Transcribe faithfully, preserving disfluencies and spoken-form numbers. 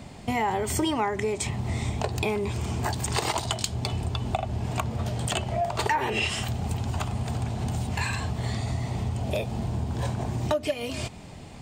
at a flea market, and um, it, okay.